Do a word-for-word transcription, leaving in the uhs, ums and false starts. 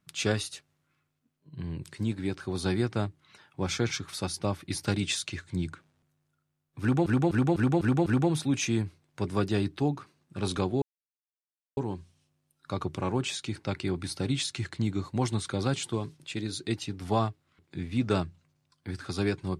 часть книг Ветхого Завета, вошедших в состав исторических книг. В любом, в любом, в любом, в любом, в любом, в любом случае, подводя итог разговору, как о пророческих, так и об исторических книгах, можно сказать, что через эти два вида ветхозаветного